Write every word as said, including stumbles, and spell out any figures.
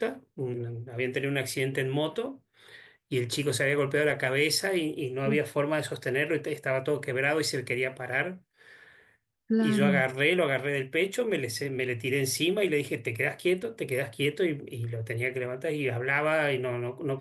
un- habían tenido un accidente en moto y el chico se había golpeado la cabeza y, y no había forma de sostenerlo y te- estaba todo quebrado y se quería parar. Y yo claro. agarré, lo agarré del pecho, me le, se- me le tiré encima y le dije, te quedas quieto, te quedas quieto y, y lo tenía que levantar y hablaba y no, no, no